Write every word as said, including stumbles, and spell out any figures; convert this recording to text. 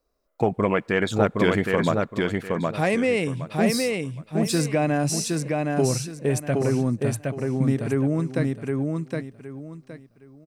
Comprometer esos activos informáticos. Jaime, Jaime, muchas ganas, muchas ganas por esta pregunta, esta pregunta. Mi pregunta, mi pregunta, mi pregunta.